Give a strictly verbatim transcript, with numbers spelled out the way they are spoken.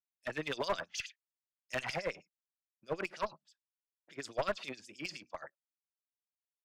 and then you launch, and hey, nobody comes because launching is the easy part.